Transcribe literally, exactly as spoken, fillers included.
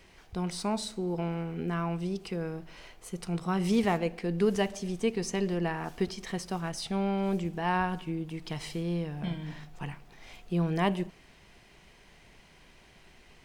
dans le sens où on a envie que cet endroit vive avec d'autres activités que celles de la petite restauration, du bar, du, du café, euh, mmh. voilà. Et on a du